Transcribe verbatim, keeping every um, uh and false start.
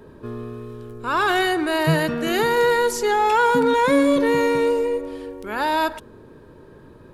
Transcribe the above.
I met this young lady wrapped